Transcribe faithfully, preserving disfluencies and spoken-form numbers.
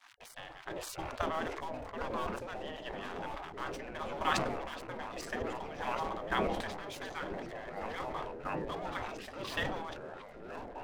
İşte hani sınıfta böyle kurulun altında değil gibi geldi bana. Ben çünkü biraz uğraştım uğraştım yani istediğim sonucu alamadım. Yani muhteşem bir şey söylemek gerekiyor ama ama işte şey olmuş.